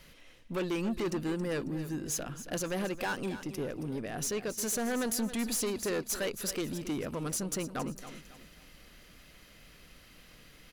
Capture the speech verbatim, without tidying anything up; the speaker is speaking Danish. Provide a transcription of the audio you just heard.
hvor længe bliver det ved med at udvide sig? Altså, hvad har det gang i, det der univers, ikke? Og så, så havde man sådan dybest set uh, tre forskellige idéer, hvor man sådan tænkte, om